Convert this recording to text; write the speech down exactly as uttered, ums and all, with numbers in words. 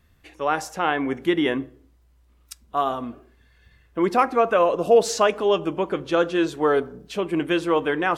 the last time with Gideon. Um, and we talked about the, the whole cycle of the book of Judges where children of Israel, they're now